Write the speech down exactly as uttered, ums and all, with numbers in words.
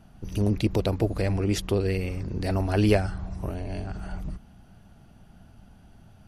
ningún tipo tampoco que hayamos visto de, de anomalía. Eh,